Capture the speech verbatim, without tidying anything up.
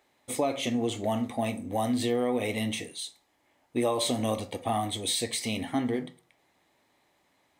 deflection was one point one zero eight inches. We also know that the pounds was sixteen hundred.